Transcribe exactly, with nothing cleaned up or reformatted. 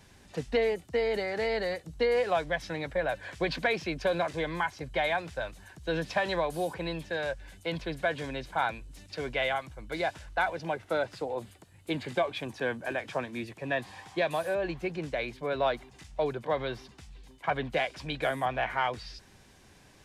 like wrestling a pillow, which basically turned out to be a massive gay anthem. There's a ten-year-old walking into into his bedroom in his pants to a gay anthem. But yeah, that was my first sort of introduction to electronic music. And then, yeah, my early digging days were like older brothers having decks, me going around their house,